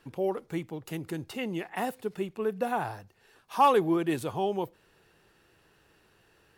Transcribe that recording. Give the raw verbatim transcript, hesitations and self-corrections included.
important people can continue after people have died. Hollywood is a home of